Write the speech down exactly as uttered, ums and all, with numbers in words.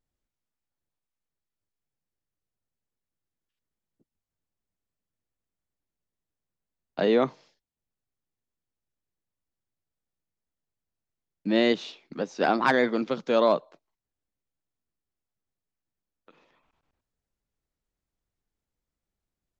ايوه ماشي، بس اهم حاجه يكون في اختيارات.